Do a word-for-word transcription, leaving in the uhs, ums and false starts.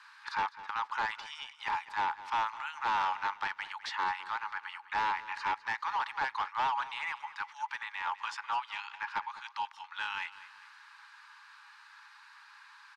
นะครับสำหรับใครที่อยากจะฟังเรื่องราวนำไปประยุกต์ใช้ก็นำไปประยุกต์ได้นะครับแต่ก็ต้องอธิบายก่อนว่าวันนี้เนี่ยผมจะพูดไปในแนว personal เยอะนะครับก็คือตัวผมเลย